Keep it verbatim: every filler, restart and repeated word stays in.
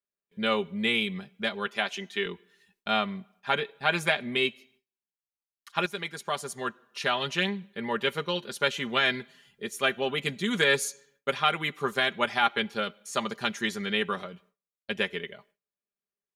no name that we're attaching to. Um, how do, how does that make how does that make this process more challenging and more difficult, especially when it's like, well, we can do this, but how do we prevent what happened to some of the countries in the neighborhood a decade ago?